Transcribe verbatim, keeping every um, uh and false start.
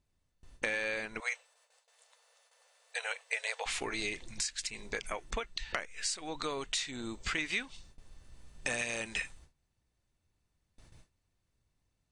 and we enable forty-eight and sixteen bit output. Right, so we'll go to preview, and